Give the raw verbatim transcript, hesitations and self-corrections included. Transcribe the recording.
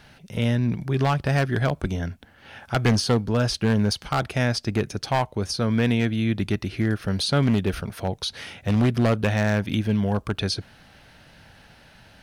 and we'd like to have your help again. I've been so blessed during this podcast to get to talk with so many of you, to get to hear from so many different folks, and we'd love to have even more participants.